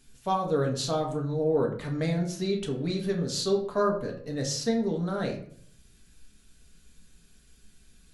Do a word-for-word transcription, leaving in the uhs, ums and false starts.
Father and sovereign Lord commands thee to weave him a silk carpet in a single night.